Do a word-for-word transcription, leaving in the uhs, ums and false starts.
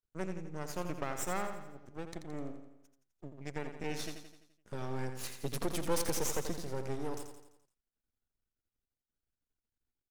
Une élimination du Barça, vous pouvez que vous libérez le P S G. Ah ouais. Et du coup, tu penses que ce sera qui qui va gagner entre